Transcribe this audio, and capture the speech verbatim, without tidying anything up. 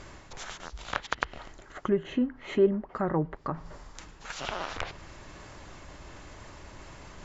включи фильм коробка